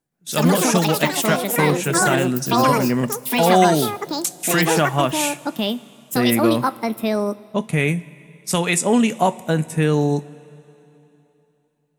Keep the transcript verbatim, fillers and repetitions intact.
So I'm not sure what extract Frosha silence is. I don't really remember. Oh, Frisha Hush. Okay. So there it's only go. up until... Okay. So it's only up until...